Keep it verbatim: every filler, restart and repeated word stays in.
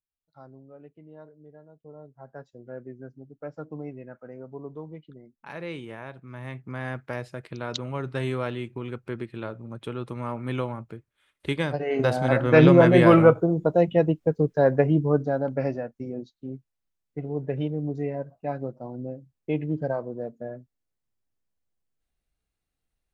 खा लूंगा, लेकिन यार मेरा ना थोड़ा घाटा चल रहा है बिजनेस में, तो पैसा तुम्हें ही देना पड़ेगा, बोलो दोगे कि नहीं? अरे यार मैं मैं पैसा खिला दूंगा और दही वाली गोलगप्पे भी खिला दूंगा, चलो तुम आओ मिलो वहाँ पे। ठीक है। अरे दस मिनट यार, में मिलो, दही मैं वाले भी आ रहा हूँ। गोलगप्पे में पता है क्या दिक्कत होता है, दही बहुत ज्यादा बह जाती है उसकी। फिर वो दही में मुझे यार क्या बताऊं मैं, पेट भी खराब हो जाता है।